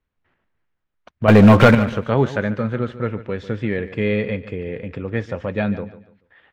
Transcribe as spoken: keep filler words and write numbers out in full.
Vale, no, claro, nos toca ajustar entonces los presupuestos y ver qué, en qué, en qué es lo que está fallando.